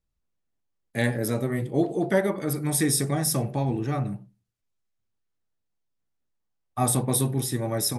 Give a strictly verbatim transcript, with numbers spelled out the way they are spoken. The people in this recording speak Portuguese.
É, exatamente. Ou, ou pega, não sei se você conhece São Paulo já, não? Ah, só passou por cima, mas São